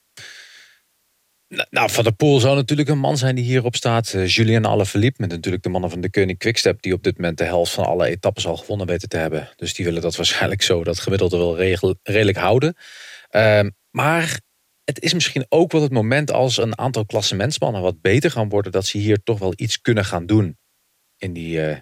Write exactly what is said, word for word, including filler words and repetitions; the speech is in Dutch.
Nou, Van der Poel zou natuurlijk een man zijn die hierop staat. Uh, Julien Alaphilippe, met natuurlijk de mannen van de Koning Quickstep, die op dit moment de helft van alle etappes al gewonnen weten te hebben. Dus die willen dat waarschijnlijk zo, dat gemiddelde wel regel, redelijk houden. Uh, maar het is misschien ook wel het moment als een aantal klassementsmannen wat beter gaan worden, dat ze hier toch wel iets kunnen gaan doen in die, uh,